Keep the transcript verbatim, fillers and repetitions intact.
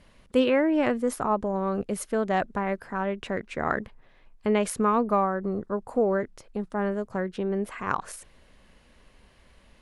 The area of this oblong is filled up by a crowded churchyard and a small garden or court in front of the clergyman's house.